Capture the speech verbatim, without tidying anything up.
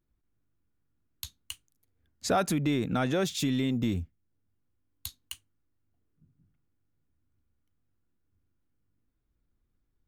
Saturday na just chilling day.